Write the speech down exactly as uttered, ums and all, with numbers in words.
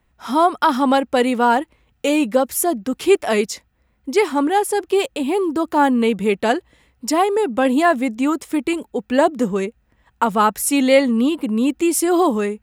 हम आ हमर परिवार एहि गपसँ दुखित अछि जे हमरासभकेँ एहन दोकान नहि भेटल जाहिमे बढ़िया विद्युत फिटिंग उपलब्ध होय आ वापसी लेल नीक नीति सेहो होय।